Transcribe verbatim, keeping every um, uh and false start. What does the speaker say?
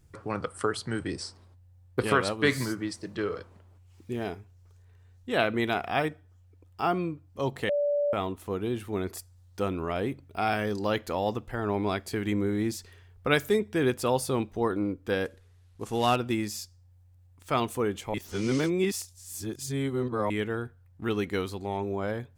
one of the first movies, the yeah, first big was... movies to do it. Yeah, yeah. I mean, I, I I'm okay with found footage when it's done right. I liked all the Paranormal Activity movies, but I think that it's also important that with a lot of these found footage, the theater really goes a long way.